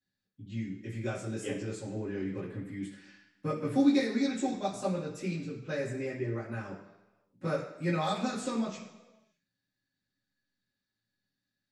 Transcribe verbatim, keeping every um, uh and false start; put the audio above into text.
you, if you guys are listening yeah. to this on audio, you got it confused. But before we get, we're going to talk about some of the teams and players in the N B A right now. But, you know, I've heard so much